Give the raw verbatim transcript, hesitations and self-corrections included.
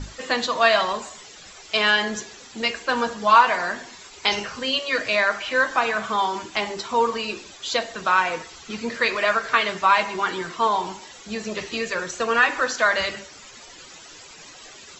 essential oils and mix them with water and clean your air, purify your home, and totally shift the vibe. You can create whatever kind of vibe you want in your home using diffusers. So when I first started,